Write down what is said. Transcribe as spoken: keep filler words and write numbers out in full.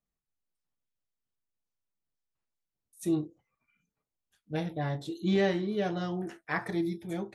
Sim, verdade. E aí ela, u- acredito eu